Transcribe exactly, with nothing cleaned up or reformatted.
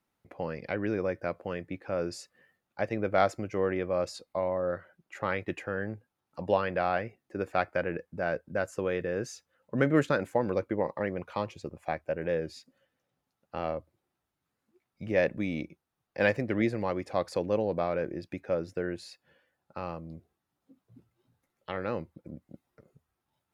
point. I really like that point, because I think the vast majority of us are trying to turn a blind eye to the fact that it that that's the way it is, or maybe we're just not informed, or like people aren't even conscious of the fact that it is. Uh, yet we, and I think the reason why we talk so little about it is because there's, um, I don't know,